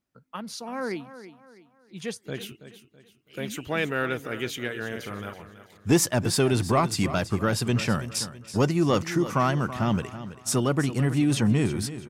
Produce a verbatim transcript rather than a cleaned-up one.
I'm sorry. You just thanks. You, thanks, thanks, thanks for playing, Meredith. I guess you got your answer on that one. This episode is brought to you by Progressive Insurance. Whether you love true crime or comedy, celebrity interviews or news,